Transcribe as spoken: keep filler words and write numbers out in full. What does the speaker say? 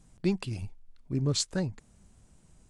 Binky, we must think.